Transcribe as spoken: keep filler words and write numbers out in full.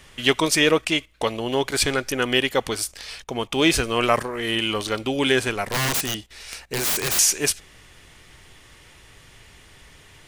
Y yo considero que cuando uno creció en Latinoamérica, pues como tú dices, ¿no? El arro- eh, los gandules, el arroz y es, es, es